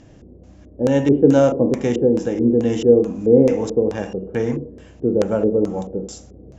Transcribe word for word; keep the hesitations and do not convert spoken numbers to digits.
An additional complication is that Indonesia may also have a claim to the relevant waters.